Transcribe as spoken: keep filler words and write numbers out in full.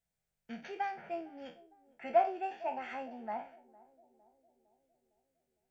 いちばん線に下り列車が入ります。